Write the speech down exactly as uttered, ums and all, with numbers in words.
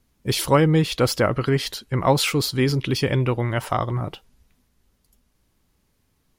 Ich freue mich, dass der Bericht im Ausschuss wesentliche Änderungen erfahren hat.